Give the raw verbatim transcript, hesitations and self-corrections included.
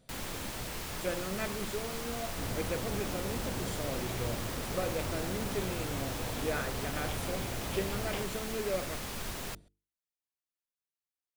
cioè non ha bisogno, perché è proprio talmente più solido, sbaglia talmente meno di Alcaraz che non ha bisogno della partita.